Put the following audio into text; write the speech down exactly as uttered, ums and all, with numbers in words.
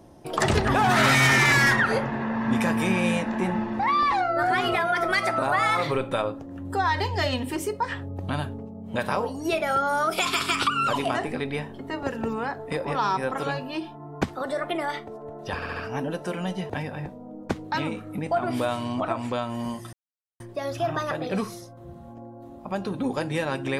Dikagetin. Makanya jangan macam-macam, Pak. Ah, brutal. Kok ada nggak infus sih, Pak? Mana? Nggak tahu. Oh, iya dong. Tadi mati kali dia. Kita berdua. Yuk, yuk, lapar lagi. Aku jorokin ya, Pak. Jangan, udah turun aja. Ayo, ayo. Ini, ini tambang, tambang. Jangan sekir banyak nih. Aduh. Apaan tuh? Tuh kan dia lagi lewat.